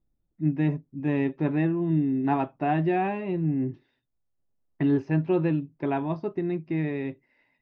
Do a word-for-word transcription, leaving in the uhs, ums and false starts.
de, de perder una batalla en, en el centro del calabozo, tienen que